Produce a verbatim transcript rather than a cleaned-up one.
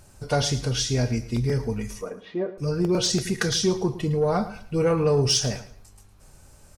Cretàci i Terciari tingué alguna influència, la diversificació continuà durant l'Eocè.